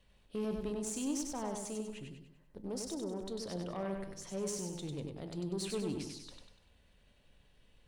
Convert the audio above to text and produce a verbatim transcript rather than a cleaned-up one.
He had been seized by a sentry, but Mister Waters and Oricus hastened to him and he was released.